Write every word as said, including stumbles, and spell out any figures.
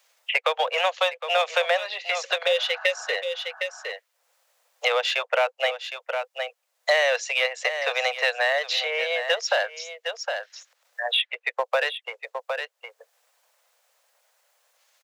Ficou bom. E não foi, não foi menos difícil do que eu achei que ia ser. Eu achei que ia ser. Eu achei o prato na, eu achei o prato na, é, eu segui a receita é, que eu vi na internet e deu certo. E deu certo. Acho que ficou parecido, ficou parecido.